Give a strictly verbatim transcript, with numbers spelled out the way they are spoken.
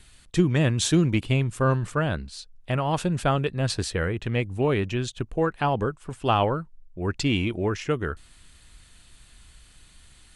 Two men soon became firm friends, and often found it necessary to make voyages to Port Albert for flour, or tea, or sugar.